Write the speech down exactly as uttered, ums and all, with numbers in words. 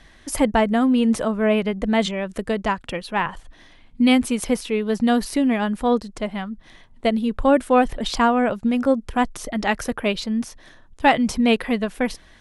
had by no means overrated the measure of the good doctor's wrath. Nancy's history was no sooner unfolded to him than he poured forth a shower of mingled threats and execrations, threatened to make her the first